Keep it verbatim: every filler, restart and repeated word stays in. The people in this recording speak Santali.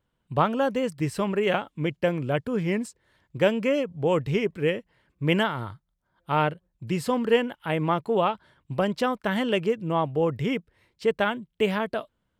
ᱵᱟᱝᱞᱟᱫᱮᱥ ᱫᱤᱥᱚᱢ ᱨᱮᱭᱟᱜ ᱢᱤᱫᱴᱟᱝ ᱞᱟᱹᱴᱩ ᱦᱤᱸᱥ ᱜᱟᱝᱜᱮᱭᱚ ᱵᱼᱰᱷᱤᱯ ᱨᱮ ᱢᱮᱱᱟᱜᱼᱟ ᱟᱨ ᱫᱤᱥᱚᱢ ᱨᱮᱱ ᱟᱭᱢᱟ ᱠᱚᱣᱟᱜ ᱵᱟᱧᱪᱟᱣ ᱛᱟᱦᱮᱸᱱ ᱞᱟᱹᱜᱤᱫ ᱱᱚᱶᱟ ᱵᱼᱰᱷᱤᱯ ᱪᱮᱛᱟᱱ ᱴᱮᱦᱟᱴ